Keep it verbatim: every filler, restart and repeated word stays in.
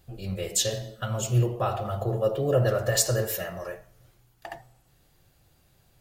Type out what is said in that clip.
Invece, hanno sviluppato una curvatura della testa del femore.